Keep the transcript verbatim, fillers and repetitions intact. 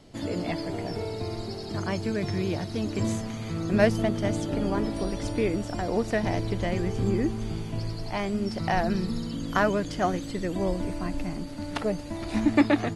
in Africa. I do agree. I think it's the most fantastic and wonderful experience I also had today with you, and um, I will tell it to the world if I can. Good.